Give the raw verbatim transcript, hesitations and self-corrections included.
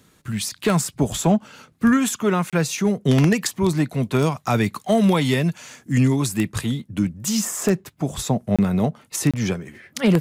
plus quinze pour cent. Plus que l'inflation, on explose les compteurs avec en moyenne une hausse des prix de dix-sept pour cent en un an. C'est du jamais vu. Et le